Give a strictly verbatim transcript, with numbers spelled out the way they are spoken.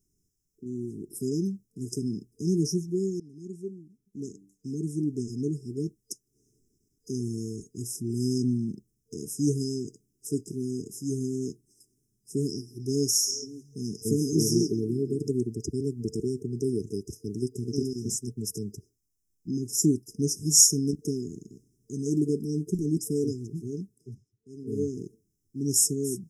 فاهم؟ لكن انا بشوف بقى ان مارفل، لا مارفل بيعملوا حاجات آه، افلام آه، فيها فكرة، فيها فيها احداث، آه، فاهم قصدي؟ اللي هو برضه بيربطها لك بطريقة كوميدية بتخليك كده اه تحس انك مستمتع. مبسوط، مش حاسس ان انت انا ايه اللي جاب ممكن اموت في ولا حاجة، فاهم؟ اللي اه هو من السواد